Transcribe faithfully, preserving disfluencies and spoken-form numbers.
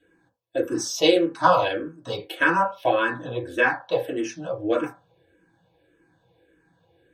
At the same time, they cannot find an exact definition of what